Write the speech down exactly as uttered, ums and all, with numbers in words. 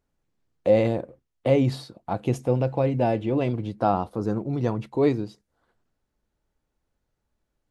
É, é isso, a questão da qualidade. Eu lembro de estar fazendo um milhão de coisas